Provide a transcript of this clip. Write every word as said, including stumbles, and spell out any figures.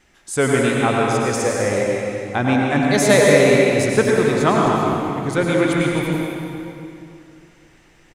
So many others, S A A. I mean, and S A A is a difficult example because only rich people